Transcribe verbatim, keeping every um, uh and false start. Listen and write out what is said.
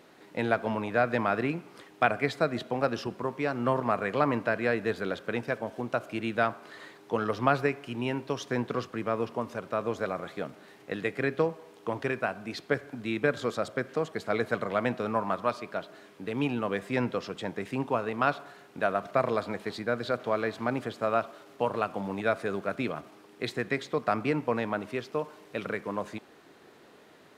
en la Comunidad de Madrid para que ésta disponga de su propia norma reglamentaria y desde la experiencia conjunta adquirida con los más de quinientos centros privados concertados de la región. El decreto concreta diversos aspectos que establece el Reglamento de Normas Básicas de mil novecientos ochenta y cinco, además de adaptar las necesidades actuales manifestadas por la comunidad educativa. Este texto también pone en manifiesto el reconocimiento